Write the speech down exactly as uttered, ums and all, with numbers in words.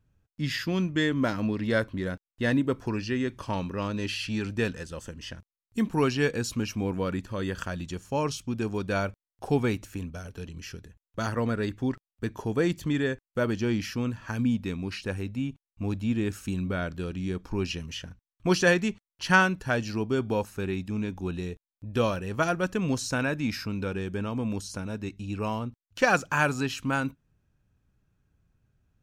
ایشون به مأموریت میرن، یعنی به پروژه کامران شیردل اضافه میشن. این پروژه اسمش مرواریدهای خلیج فارس بوده و در کویت فیلم برداری میشده. بهرام ریپور به کویت میره و به جای ایشون حمید مجتهدی مدیر فیلم برداری پروژه میشن. مجتهدی چند تجربه با فریدون گله داره و البته مستند ایشون داره به نام مستند ایران که از ارزشمند